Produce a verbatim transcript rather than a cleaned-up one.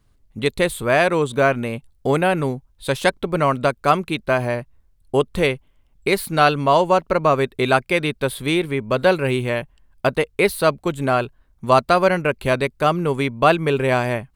ਜਿੱਥੇ ਸਵੈ ਰੋਜ਼ਗਾਰ ਨੇ ਉਨ੍ਹਾਂ ਨੂੰ ਸਸ਼ਕਤ ਬਣਾਉਣ ਦਾ ਕੰਮ ਕੀਤਾ ਹੈ, ਉੱਥੇ ਇਸ ਨਾਲ ਮਾਓਵਾਦ ਪ੍ਰਭਾਵਿਤ ਇਲਾਕੇ ਦੀ ਤਸਵੀਰ ਵੀ ਬਦਲ ਰਹੀ ਹੈ ਅਤੇ ਇਸ ਸਭ ਕੁਝ ਨਾਲ ਵਾਤਾਵਰਣ ਰੱਖਿਆ ਦੇ ਕੰਮ ਨੂੰ ਵੀ ਬਲ ਮਿਲ ਰਿਹਾ ਹੈ।